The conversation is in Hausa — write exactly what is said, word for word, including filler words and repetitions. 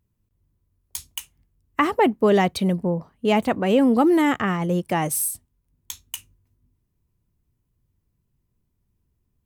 Ahmad Bola Tinubu ya taɓa yin gwamna a Legas.